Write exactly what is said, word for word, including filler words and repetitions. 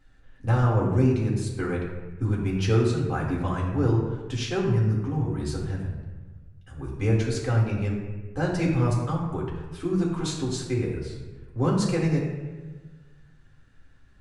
Now a radiant spirit who had been chosen by divine will to show him the glories of heaven. And with Beatrice guiding him, Dante passed upward through the crystal spheres, once getting a